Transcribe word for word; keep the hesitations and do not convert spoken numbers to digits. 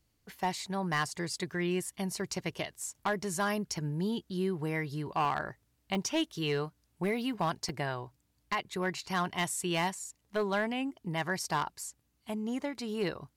Professional master's degrees and certificates are designed to meet you where you are and take you where you want to go. At Georgetown S C S, the learning never stops, and neither do you.